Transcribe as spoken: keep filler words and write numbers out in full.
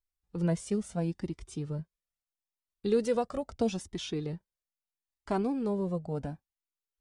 вносил свои коррективы. Люди вокруг тоже спешили. Канун Нового года.